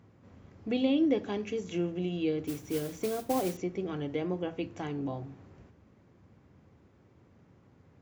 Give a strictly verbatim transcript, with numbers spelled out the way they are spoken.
belaying the country's Jubilee Year this year Singapore is sitting on a demographic time bomb